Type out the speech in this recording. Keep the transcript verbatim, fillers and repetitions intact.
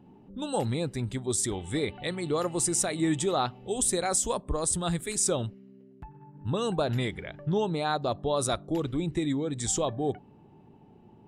No momento em que você o vê, é melhor você sair de lá, ou será sua próxima refeição. Mamba negra, nomeado após a cor do interior de sua boca.